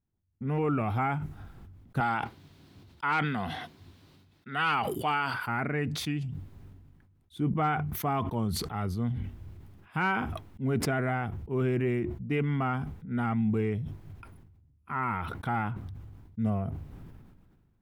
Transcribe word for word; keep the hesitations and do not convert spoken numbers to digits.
n'ụlọ ha ka a nọ na-akwagharịchi Super Falcons azụ. Ha nwetara ohere dị mma na mgbe a ka nọ